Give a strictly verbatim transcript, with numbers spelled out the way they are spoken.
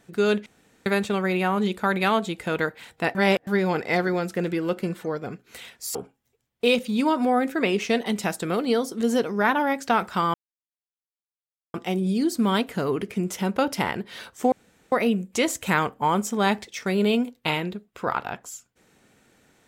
good interventional radiology, cardiology coder that everyone, everyone's going to be looking for them. So if you want more information and testimonials, visit rad r x dot com and use my code Contempo ten for, for a discount on select training and products.